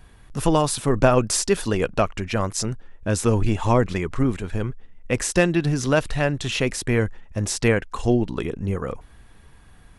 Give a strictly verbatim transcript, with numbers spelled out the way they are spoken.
The philosopher bowed stiffly at Doctor Johnson, as though he hardly approved of him, extended his left hand to Shakespeare, and stared coldly at Nero.